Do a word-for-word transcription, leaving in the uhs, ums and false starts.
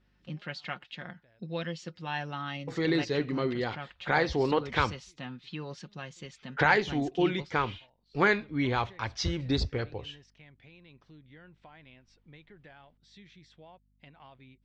infrastructure, water supply lines, Christ will not come. System, fuel supply system, Christ will cables. only come when we have achieved this purpose.